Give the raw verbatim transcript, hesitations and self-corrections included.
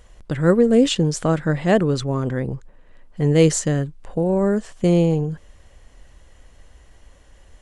But her relations thought her head was wandering, and they said, "Poor thing."